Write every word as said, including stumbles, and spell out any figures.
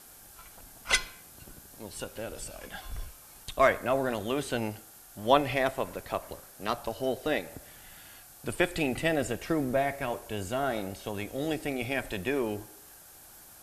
We'll set that aside. All right, now we're going to loosen one half of the coupler, not the whole thing. The fifteen ten is a true back out design, so the only thing you have to do